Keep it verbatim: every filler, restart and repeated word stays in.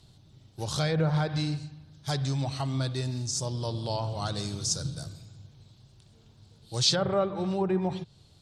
وخير هدي هدي محمد صلى الله عليه وسلم وشر الأمور محدثاتها